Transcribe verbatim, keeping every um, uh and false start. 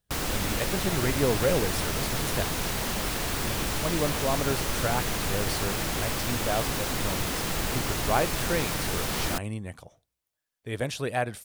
the Edmonton Radial Railway service was established. twenty-one kilometers of track there served nineteen thousand Edmontonians who could ride trains for a shiny nickel. They eventually added